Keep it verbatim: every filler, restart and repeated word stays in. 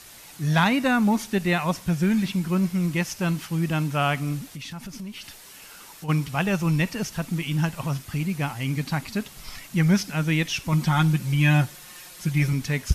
Leider musste der aus persönlichen Gründen gestern früh dann sagen, ich schaffe es nicht. Und weil er so nett ist, hatten wir ihn halt auch als Prediger eingetaktet. Ihr müsst also jetzt spontan mit mir zu diesem Text